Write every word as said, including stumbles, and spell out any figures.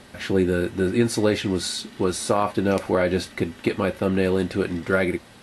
Actually, the, the insulation was, was soft enough where I just could get my thumbnail into it and drag it